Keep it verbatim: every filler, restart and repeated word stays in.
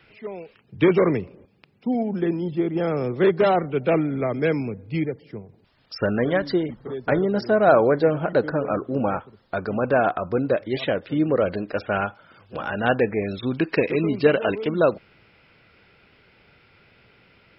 Désormais, tous les Nigérians regardent dans la même direction. Sannan ya ce an yi nasara wajen haɗa kan al'umma a game da abin da ya shafi muradun ƙasa, ma'ana daga yanzu dukkan 'yan Nijar alƙibla